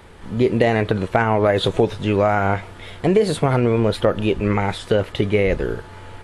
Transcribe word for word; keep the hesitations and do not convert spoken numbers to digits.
getting down into the final days of fourth of July, and this is when I'm going to start getting my stuff together.